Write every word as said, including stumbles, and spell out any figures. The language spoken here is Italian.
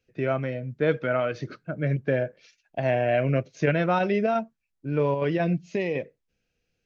effettivamente, però sicuramente è un'opzione valida. Lo Yangtze